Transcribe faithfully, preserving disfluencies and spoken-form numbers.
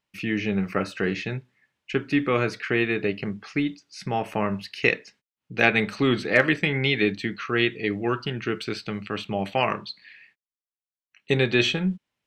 confusion and frustration, Trip Depot has created a complete small farms kit that includes everything needed to create a working drip system for small farms. In addition,